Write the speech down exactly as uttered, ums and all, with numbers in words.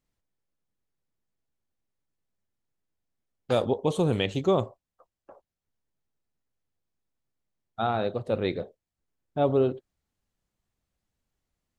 Ah, ¿vo- ¿Vos sos de México? Ah, de Costa Rica. Ah, pero